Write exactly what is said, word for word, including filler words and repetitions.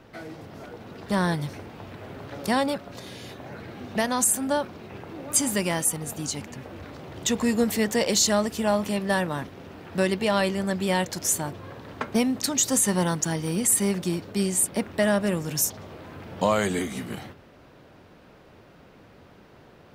Yani. Yani ben aslında siz de gelseniz diyecektim. Çok uygun fiyata eşyalı kiralık evler var. Böyle bir aylığına bir yer tutsak. Hem Tunç da sever Antalya'yı. Sevgi, biz hep beraber oluruz. Aile gibi.